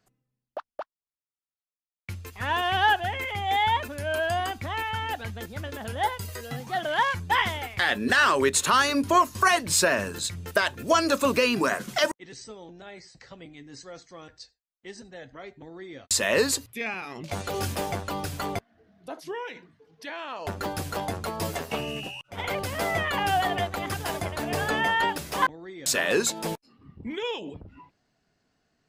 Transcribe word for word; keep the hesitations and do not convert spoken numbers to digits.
And now it's time for Fred Says, that wonderful game where every- It is so nice coming in this restaurant. Isn't that right, Maria? Says down. That's right. Down. Maria says no.